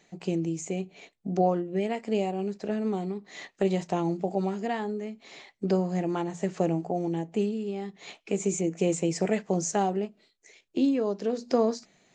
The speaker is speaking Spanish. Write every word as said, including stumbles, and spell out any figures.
quien dice, volver a criar a nuestros hermanos, pero ya estaban un poco más grandes. Dos hermanas se fueron con una tía que, sí se, que se hizo responsable y otros dos